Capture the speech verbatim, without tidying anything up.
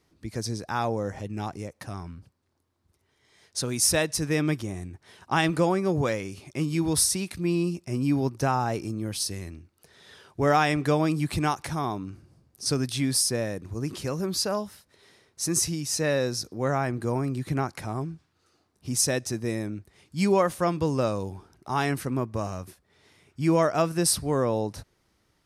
because his hour had not yet come. So he said to them again, I am going away, and you will seek me, and you will die in your sin. Where I am going, you cannot come. So the Jews said, will he kill himself? Since he says, where I am going, you cannot come? He said to them, you are from below, I am from above. You are of this world,